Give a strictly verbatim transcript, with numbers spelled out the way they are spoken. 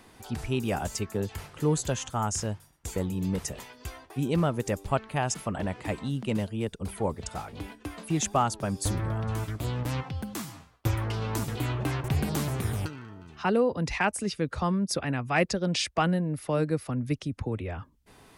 Wikipedia-Artikel Klosterstraße, Berlin-Mitte. Wie immer wird der Podcast von einer K I generiert und vorgetragen. Viel Spaß beim Zuhören. Hallo und herzlich willkommen zu einer weiteren spannenden Folge von Wikipedia.